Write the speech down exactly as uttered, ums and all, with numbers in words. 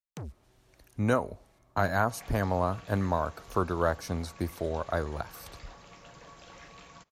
No, I asked Pamela and Mark for directions before I left.